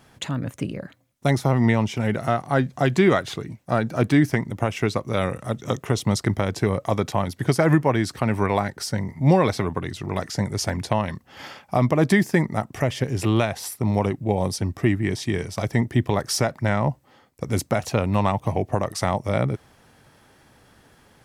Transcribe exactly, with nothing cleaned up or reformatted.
time of the year. Thanks for having me on, Sinead. Uh, I, I do, actually. I, I do think the pressure is up there at, at Christmas compared to other times because everybody's kind of relaxing. More or less everybody's relaxing at the same time. Um, but I do think that pressure is less than what it was in previous years. I think people accept now that there's better non-alcohol products out there.